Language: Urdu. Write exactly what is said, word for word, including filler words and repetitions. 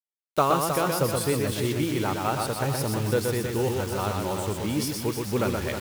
طاس کا سب سے نشیبی علاقہ سطح سمندر سے دو ہزار نو سو بیس فٹ بلند ہے۔